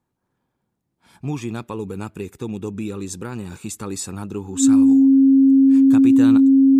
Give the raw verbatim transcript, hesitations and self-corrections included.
Muži na palube napriek tomu dobíjali zbrane a chystali sa na druhú salvu. Kapitán